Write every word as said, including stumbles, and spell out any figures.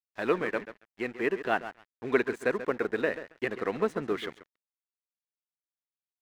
Hello madam, என் பேரு கான். உங்களுக்கு serve பண்றதுல எனக்கு ரொம்ப சந்தோஷம்.